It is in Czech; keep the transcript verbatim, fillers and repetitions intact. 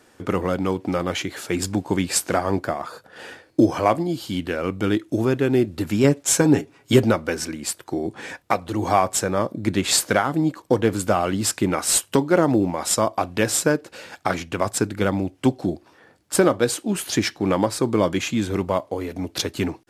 prohlédnout na našich facebookových stránkách. U hlavních jídel byly uvedeny dvě ceny. Jedna bez lístku a druhá cena, když strávník odevzdá lístky na sto gramů masa a deset až dvacet gramů tuku. Cena bez ústřižku na maso byla vyšší zhruba o jednu třetinu.